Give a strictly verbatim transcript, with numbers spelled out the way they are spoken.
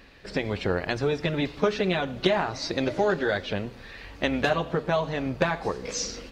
extinguisher, and so he's going to be pushing out gas in the forward direction, and that'll propel him backwards.